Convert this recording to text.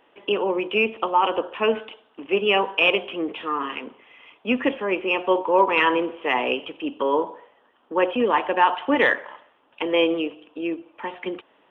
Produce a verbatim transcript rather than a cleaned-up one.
it will reduce a lot of the post-video editing time. You could, for example, go around and say to people, what do you like about Twitter? And then you, you press continue.